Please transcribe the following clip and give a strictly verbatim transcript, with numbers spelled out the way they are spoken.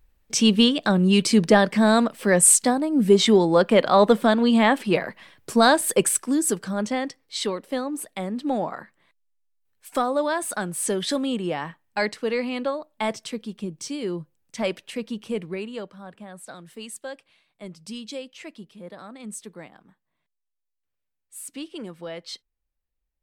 T V on YouTube dot com for a stunning visual look at all the fun we have here, plus exclusive content, short films, and more. Follow us on social media. Our Twitter handle, at Tricky Kid two, type Tricky Kid Radio Podcast on Facebook, and D J Tricky Kid on Instagram. Speaking of which,